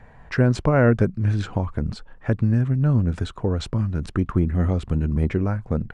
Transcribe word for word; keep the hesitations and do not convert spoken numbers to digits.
transpired that Missus Hawkins had never known of this correspondence between her husband and Major Lackland,